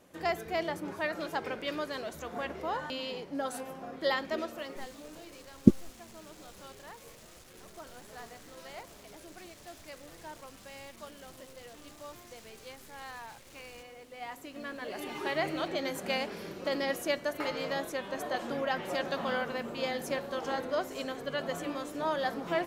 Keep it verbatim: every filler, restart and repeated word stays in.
Es que las mujeres nos apropiemos de nuestro cuerpo y nos plantemos frente al mundo y digamos, estas somos nosotras, ¿no? Con nuestra desnudez. Es un proyecto que busca romper con los estereotipos de belleza que le asignan a las mujeres, ¿no? Tienes que tener ciertas medidas, cierta estatura, cierto color de piel, ciertos rasgos, y nosotros decimos, no, las mujeres